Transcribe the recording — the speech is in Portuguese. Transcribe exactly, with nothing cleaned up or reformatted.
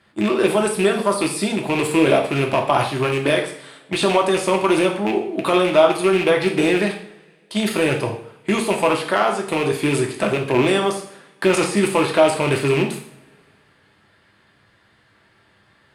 E levando esse mesmo raciocínio, quando eu fui olhar, por exemplo, a parte de running backs, me chamou a atenção, por exemplo, o calendário dos running backs de Denver, que enfrentam Houston fora de casa, que é uma defesa que está tendo problemas, Kansas City fora de casa, que é uma defesa muito